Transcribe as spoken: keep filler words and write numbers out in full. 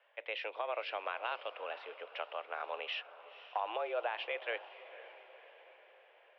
Vetésünk hamarosan már látható lesz YouTube csatornámon is. A mai adás létrejött